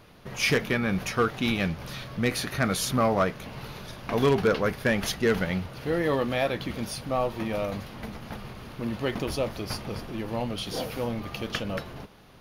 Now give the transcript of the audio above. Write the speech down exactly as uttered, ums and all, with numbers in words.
chicken and turkey, and makes it kind of smell like a little bit like Thanksgiving. It's very aromatic. You can smell the uh, when you break those up, the, the, the aroma is just filling the kitchen up.